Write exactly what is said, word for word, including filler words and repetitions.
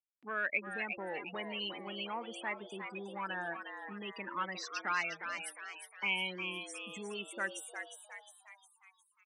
For example, when they when they all decide that they do want to make an honest try of this, and Julie starts